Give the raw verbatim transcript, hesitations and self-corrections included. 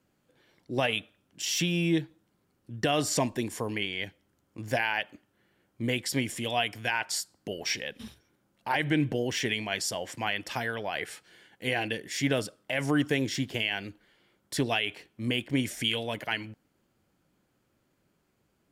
like, she does something for me that makes me feel like that's bullshit. I've been bullshitting myself my entire life, and she does everything she can to, like, make me feel like I'm